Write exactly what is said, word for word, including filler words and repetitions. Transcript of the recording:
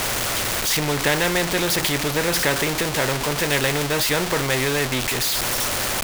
Simultáneamente los equipos de rescate intentaron contener la inundación por medio de diques.